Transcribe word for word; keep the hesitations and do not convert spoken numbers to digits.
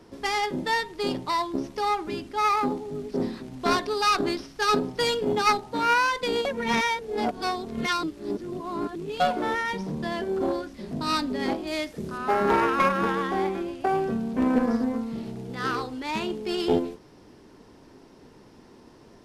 Feather, the old story goes, but love is something nobody read. The gold mountains one, he has circles under his eyes. Now maybe